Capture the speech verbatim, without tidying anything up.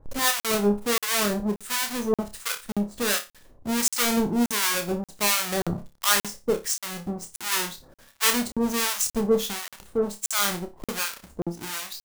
Casual and forewarned, he'd freed his left foot from the stirrup, and was standing easily over his fallen men, eyes fixed on the beast's ears, ready to resist his position at the first sign of a quiver of those ears.